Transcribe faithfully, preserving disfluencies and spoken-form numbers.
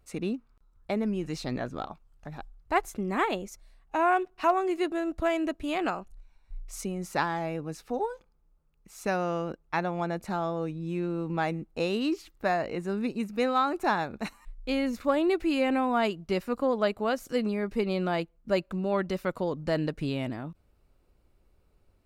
city, and a musician as well, perhaps. That's nice. Um, how long have you been playing the piano? Since I was four. So I don't want to tell you my age, but it's a, it's been a long time. Is playing the piano like difficult? Like, what's in your opinion like like more difficult than the piano?